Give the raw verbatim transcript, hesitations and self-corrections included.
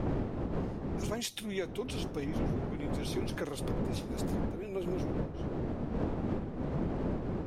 Es va instruir a tots els països i organitzacions que respectessin estrictament les mesures.